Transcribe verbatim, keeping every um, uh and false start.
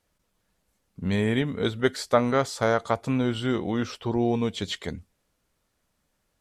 Мээрим Өзбекстанга саякатын өзү уюштурууну чечкен.